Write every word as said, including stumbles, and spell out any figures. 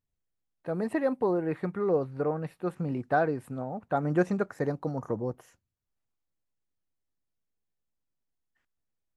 También serían, por ejemplo, los drones, estos militares, ¿no? También yo siento que serían como robots.